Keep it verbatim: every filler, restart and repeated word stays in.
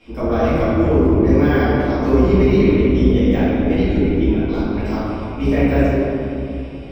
กำไรให้กับผู้ลงทุนได้มากนะครับโดยที่ไม่ได้อยู่ในทีมใหญ่ๆไม่ได้อยู่ในทีมหลักๆนะครับมีแฟนการ